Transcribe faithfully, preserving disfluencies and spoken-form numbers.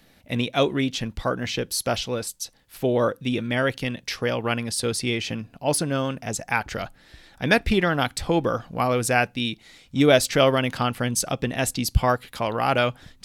and the outreach and partnership specialists for the American Trail Running Association, also known as A T R A. I met Peter in October while I was at the U S Trail Running Conference up in Estes Park, Colorado,